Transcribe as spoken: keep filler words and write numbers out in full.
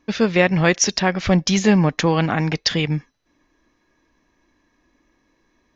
Schiffe werden heutzutage von Dieselmotoren angetrieben.